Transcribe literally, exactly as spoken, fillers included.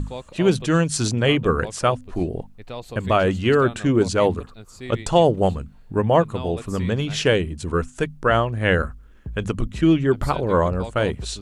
She was Durance's neighbor at South Pool, and by a year or two his elder, a tall woman, remarkable for the many shades of her thick brown hair and the peculiar pallor on her face.